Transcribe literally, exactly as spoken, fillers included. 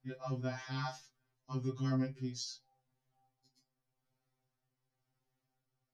of the half of the garment piece.